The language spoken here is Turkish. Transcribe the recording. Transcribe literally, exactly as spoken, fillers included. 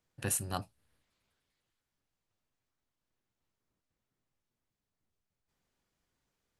tepesinden.